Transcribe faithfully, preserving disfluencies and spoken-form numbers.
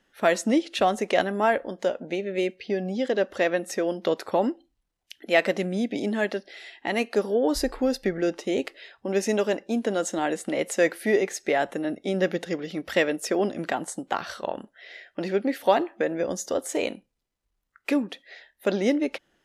Falls nicht, schauen Sie gerne mal unter w w w punkt pioniere der prävention punkt com. Die Akademie beinhaltet eine große Kursbibliothek und wir sind auch ein internationales Netzwerk für Expertinnen in der betrieblichen Prävention im ganzen Dachraum. Und ich würde mich freuen, wenn wir uns dort sehen. Gut, verlieren wir